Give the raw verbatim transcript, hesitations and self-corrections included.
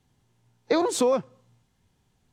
Eu não sou.